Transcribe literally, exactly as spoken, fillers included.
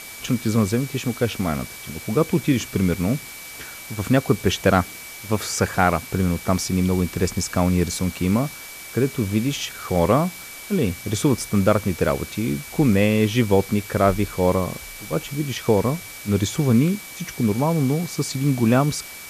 чунт извънземни, ти ще му кажеш майната ти. Но когато отидеш, примерно, в някоя пещера, в Сахара, примерно, там си ни много интересни скални рисунки има, където видиш хора, нали, рисуват стандартните работи, коне, животни, крави, хора. Обаче видиш хора, нарисувани всичко нормално, но с един голям